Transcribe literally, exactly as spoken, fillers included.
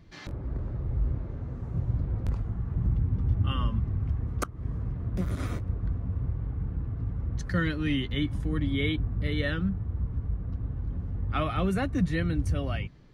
Um, it's currently eight forty-eight A M I, I was at the gym until like